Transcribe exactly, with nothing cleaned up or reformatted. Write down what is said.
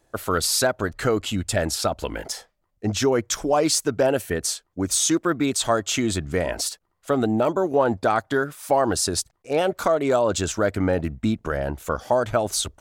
for a separate C O Q ten supplement. Enjoy twice the benefits with SuperBeets Heart Chews Advanced from the number one doctor, pharmacist, and cardiologist recommended Beet brand for heart health support.